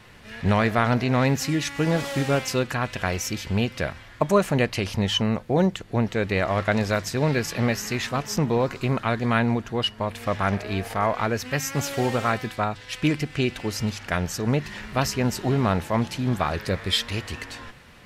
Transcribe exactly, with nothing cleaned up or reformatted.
Neu waren die neuen Zielsprünge über ca. dreißig Meter. Obwohl von der technischen und unter der Organisation des M S C Schwarzenburg im Allgemeinen Motorsportverband e V alles bestens vorbereitet war, spielte Petrus nicht ganz so mit, was Jens Ullmann vom Team Walter bestätigt.